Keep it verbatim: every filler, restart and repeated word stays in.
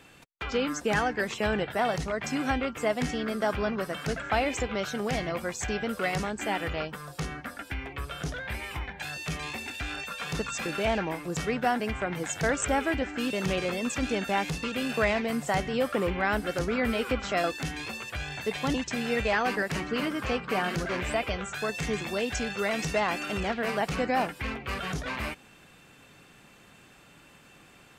James Gallagher shone at Bellator two seventeen in Dublin with a quick-fire submission win over Stephen Graham on Saturday. The Scubanimal was rebounding from his first-ever defeat and made an instant impact, beating Graham inside the opening round with a rear-naked choke. The twenty-two-year Gallagher completed a takedown within seconds, worked his way to Graham's back, and never let go.